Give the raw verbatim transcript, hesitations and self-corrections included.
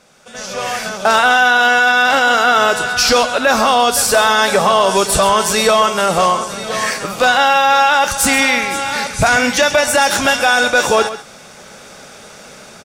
از شعله ها، سنگ ها و تازیانه ها وقتی پنجه به زخم قلب خود